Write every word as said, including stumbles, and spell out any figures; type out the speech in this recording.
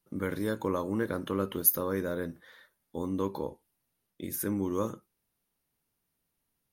Berriako lagunek antolatu eztabaidaren ondoko izenburua